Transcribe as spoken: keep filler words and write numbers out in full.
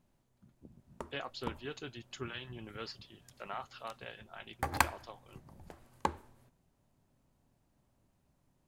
Er absolvierte die Tulane University, danach trat er in einigen Theaterrollen.